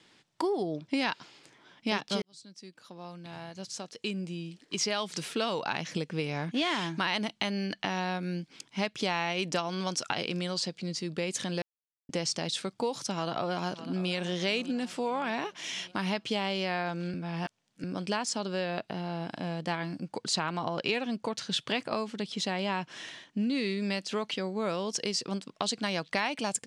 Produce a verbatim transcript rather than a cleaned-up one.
Cool. Ja. Ja, dat, je... dat was natuurlijk gewoon, uh, dat zat in diezelfde flow eigenlijk weer. Ja. Maar en, en um, heb jij dan, want uh, inmiddels heb je natuurlijk Beter en Leuk destijds verkocht. Daar hadden, hadden meerdere redenen voor. Hè? Maar heb jij, um, want laatst hadden we uh, uh, daar een, samen al eerder een kort gesprek over. Dat je zei, ja, nu met Rock Your World is, want als ik naar jou kijk, laat ik